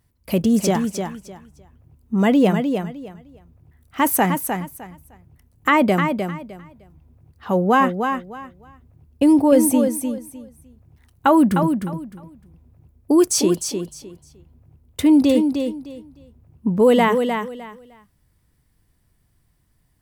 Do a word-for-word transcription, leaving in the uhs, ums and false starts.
Khadija, Maryam, Hassan, Adam, Hauwa, Ingozi, Audu, Uche, Tunde, Bola.